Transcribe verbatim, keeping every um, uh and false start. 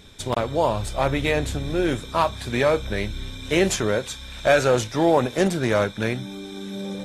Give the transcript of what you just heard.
light was, I began to move up to the opening, enter it. As I was drawn into the opening,